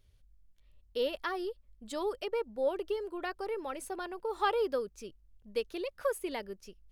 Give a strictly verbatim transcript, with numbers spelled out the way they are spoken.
A I ଯୋଉ ଏବେ board ଗେମ୍‌ଗୁଡ଼ାକରେ ମଣିଷମାନଙ୍କୁ ହରେଇ ଦଉଚି, ଦେଖିଲେ ଖୁସି ଲାଗୁଚି ।